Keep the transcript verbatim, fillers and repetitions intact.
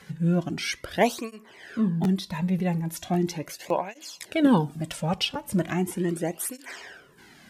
Hören sprechen. Mhm. Und da haben wir wieder einen ganz tollen Text für euch. Genau. Mit Wortschatz, mit einzelnen Sätzen.